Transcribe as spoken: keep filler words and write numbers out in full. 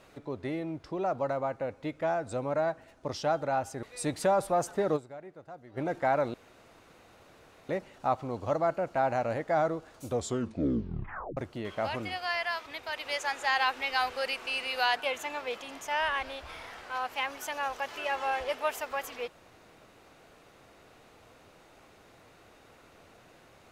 को दिन ठूला बडाबाट टीका जमरा प्रसाद र आशीर्वाद शिक्षा स्वास्थ्य रोजगारी तथा विभिन्न कारणले आफ्नो घरबाट टाढा रहेकाहरू दशैंको फर्किएका हुन्। गएर आफ्नै परिवेश अनुसार आफ्नै गाउँको रीतिरिवाजहरुसँग भेटिन्छ अनि फ्यामिलीसँग कति अब एक वर्षपछि भेट